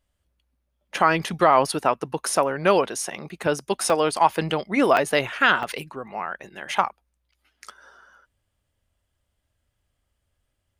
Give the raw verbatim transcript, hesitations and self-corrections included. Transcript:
trying to browse without the bookseller noticing, because booksellers often don't realize they have a grimoire in their shop.